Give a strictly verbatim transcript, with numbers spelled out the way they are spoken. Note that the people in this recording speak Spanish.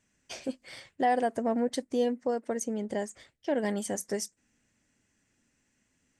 La verdad toma mucho tiempo de por sí mientras que organizas tu